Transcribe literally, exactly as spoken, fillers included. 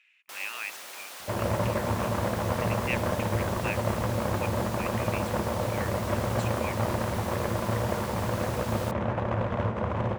My eyes closed in an endeavor to reflect what my duties required as a survivor.